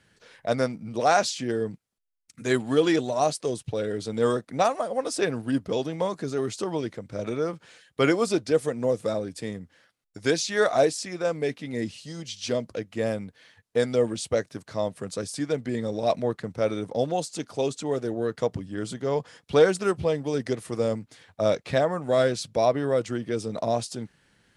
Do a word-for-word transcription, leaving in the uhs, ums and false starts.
And then last year, they really lost those players, and they were not, I want to say in rebuilding mode because they were still really competitive, but it was a different North Valley team. This year, I see them making a huge jump again in their respective conference. I see them being a lot more competitive, almost to close to where they were a couple years ago. Players that are playing really good for them, uh, Cameron Rice, Bobby Rodriguez, and Austin